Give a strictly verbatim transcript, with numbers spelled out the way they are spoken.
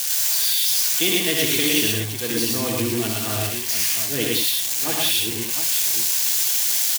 In education, there is no human race. Actually,